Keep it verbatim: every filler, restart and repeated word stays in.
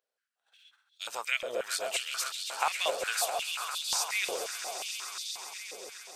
I thought that one was interesting. How about this one? Steeler.